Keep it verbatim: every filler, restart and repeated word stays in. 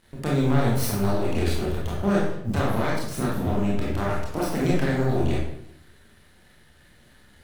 Понимается аналогия, что это такое, давать снотворный препарат. Просто некая аналогия.